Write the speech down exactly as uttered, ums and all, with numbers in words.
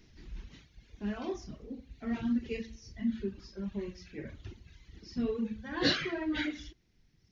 but also around the gifts and fruits of the Holy Spirit. So that's where I want to